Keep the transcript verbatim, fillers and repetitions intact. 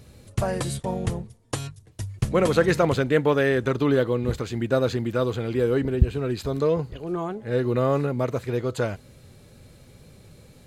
Bueno, pues aquí estamos en tiempo de tertulia con nuestras invitadas e invitados en el día de hoy. Mireia Xun Aristondo. Egunon. Egunon. Marta Azquirecocha.